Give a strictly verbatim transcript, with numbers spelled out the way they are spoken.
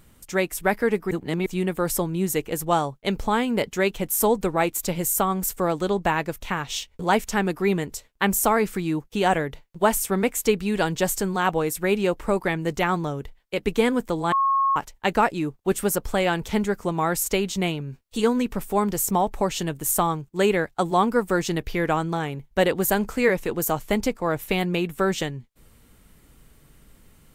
Drake's record agreement with Universal Music as well, implying that Drake had sold the rights to his songs for a little bag of cash. Lifetime agreement. "I'm sorry for you," he uttered. West's remix debuted on Justin Laboy's radio program The Download. It began with the line, "I Got You," which was a play on Kendrick Lamar's stage name. He only performed a small portion of the song. Later, a longer version appeared online, but it was unclear if it was authentic or a fan-made version.